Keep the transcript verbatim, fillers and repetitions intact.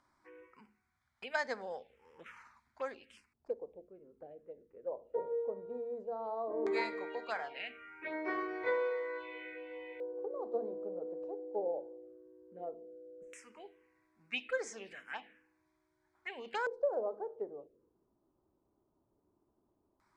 今でもこれ結構得意に歌えてるけど、この D 座を弦ここからね、この音に行くのって結構なすごくびっくりするじゃない？でも歌う人は分かってるわ。